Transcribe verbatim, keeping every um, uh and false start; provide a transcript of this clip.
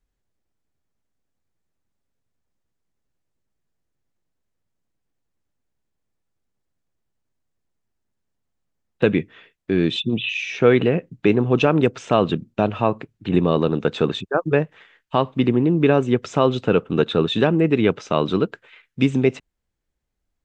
Tabii. Ee, şimdi şöyle, benim hocam yapısalcı. Ben halk bilimi alanında çalışacağım ve halk biliminin biraz yapısalcı tarafında çalışacağım. Nedir yapısalcılık? Biz